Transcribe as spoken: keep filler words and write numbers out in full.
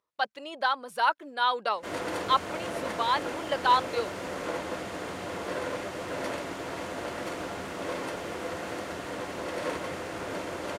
ਪਤਨੀ ਦਾ ਮਜ਼ਾਕ ਨਾ ਉਡਾਓ। ਆਪਣੀ ਜ਼ੁਬਾਨ ਨੂੰ ਲਗਾਮ ਦਿਓ।